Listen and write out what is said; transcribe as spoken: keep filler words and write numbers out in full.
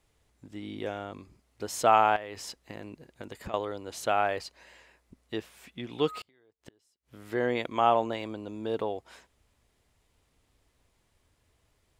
the um, the size and, and the color and the size. If you look here at this variant model name in the middle,